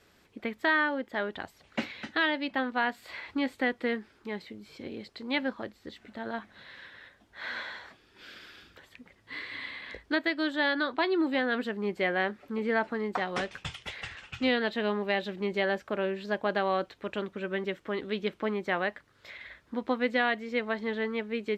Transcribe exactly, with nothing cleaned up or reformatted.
I tak cały, cały czas. Ale witam Was. Niestety Jasiu dzisiaj jeszcze nie wychodzi ze szpitala. Dlatego, że no pani mówiła nam, że w niedzielę. Niedziela, poniedziałek. Nie wiem dlaczego mówiła, że w niedzielę, skoro już zakładała od początku, że będzie w wyjdzie w poniedziałek. Bo powiedziała dzisiaj właśnie, że nie wyjdzie